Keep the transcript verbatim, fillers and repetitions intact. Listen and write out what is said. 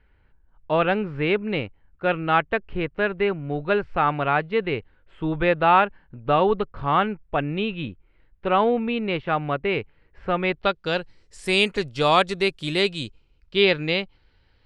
औरंगजेब ने कर्नाटक खेतर दे मुगल सामराज्य दे सूबेदार दाऊद खान पन्नी गी त्र'ऊं म्हीनें शा मते समें तक्कर सेंट जार्ज दे किले गी घेरने